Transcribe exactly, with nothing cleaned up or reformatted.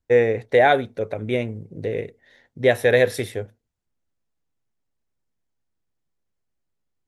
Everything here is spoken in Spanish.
eh, este hábito también de, de hacer ejercicio.